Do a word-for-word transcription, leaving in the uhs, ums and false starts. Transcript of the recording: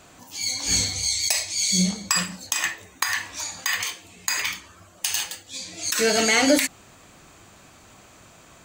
ಇವಾಗ ಮ್ಯಾಂಗೋ